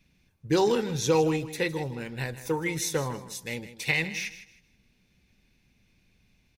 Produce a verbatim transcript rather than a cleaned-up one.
Bill and Zoe Tiggleman had three sons named Tench,